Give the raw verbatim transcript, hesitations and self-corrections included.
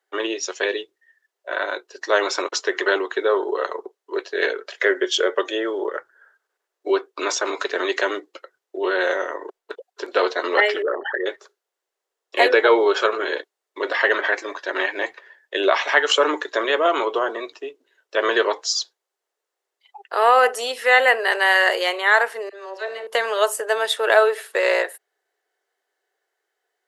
تعملي سفاري، آه، تطلعي مثلا وسط الجبال وكده و- وت- وتركبي بيتش باجي و- ومثلا ممكن تعملي كامب وتبدأوا تعملوا أكل ايوه بقى وحاجات. يعني ده حلو جو شرم، وده حاجة من الحاجات اللي ممكن تعمليها هناك. اللي أحلى حاجة في شرم ممكن تعمليها بقى موضوع إن أنت تعملي غطس. اه دي فعلا انا يعني اعرف ان الموضوع ان انت تعمل غطس ده مشهور قوي في